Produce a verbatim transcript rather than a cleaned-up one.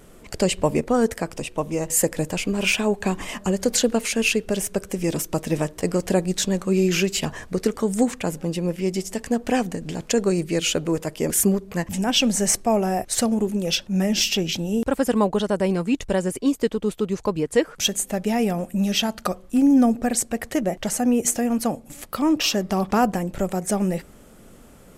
Ktoś powie poetka, ktoś powie sekretarz marszałka, ale to trzeba w szerszej perspektywie rozpatrywać tego tragicznego jej życia, bo tylko wówczas będziemy wiedzieć tak naprawdę, dlaczego jej wiersze były takie smutne. W naszym zespole są również mężczyźni. Profesor Małgorzata Dajnowicz, prezes Instytutu Studiów Kobiecych. Przedstawiają nierzadko inną perspektywę, czasami stojącą w kontrze do badań prowadzonych